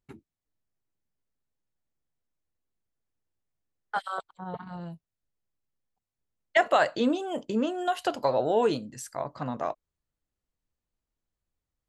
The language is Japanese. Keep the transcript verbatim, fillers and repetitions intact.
あー、やっぱ移民、移民の人とかが多いんですか、カナダ？